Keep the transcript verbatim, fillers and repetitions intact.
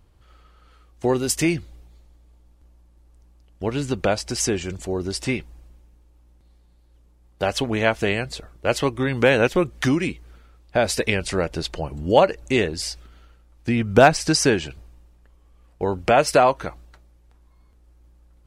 for this team? What is the best decision for this team? That's what we have to answer. That's what Green Bay, that's what Goody has to answer at this point. What is the best decision or best outcome